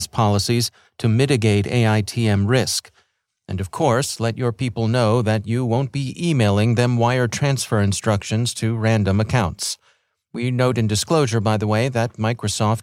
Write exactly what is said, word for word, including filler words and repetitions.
policies to mitigate A I T M risk. And of course, let your people know that you won't be emailing them wire transfer instructions to random accounts. We note in disclosure, by the way, that Microsoft